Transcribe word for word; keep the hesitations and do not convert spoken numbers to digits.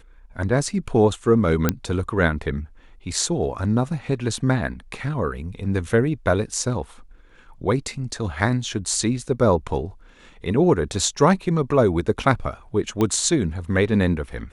and as he paused for a moment to look around him, he saw another headless man cowering in the very bell itself, waiting till Hans should seize the bell-pull, in order to strike him a blow with the clapper which would soon have made an end of him.